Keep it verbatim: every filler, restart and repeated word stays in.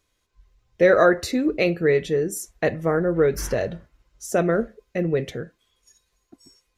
There are two anchorages at Varna roadstead: summer and winter.